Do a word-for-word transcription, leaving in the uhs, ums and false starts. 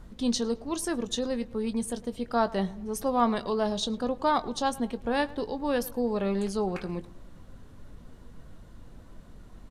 Закінчили курси, вручили відповідні сертифікати. За словами Олега Шинкарука, учасники проєкту обов'язково реалізовуватимуть